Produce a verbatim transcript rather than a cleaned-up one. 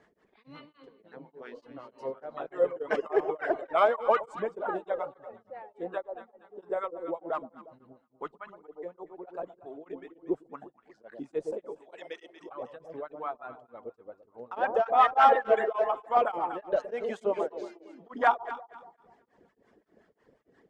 naye okisimekira kyenjagala kyenjagala kyenjagala okuwabulamu okimanyi ogenda okukalipo olemereddwa okufuna kisesait olemereddwa waliwo abantu nga bo tebalemerera abafala. Thank you so much.